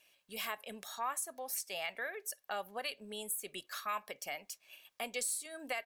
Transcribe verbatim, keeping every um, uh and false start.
You have impossible standards of what it means to be competent and assume that